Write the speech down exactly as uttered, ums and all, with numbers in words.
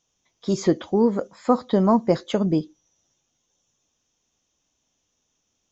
qui se trouve fortement perturbé.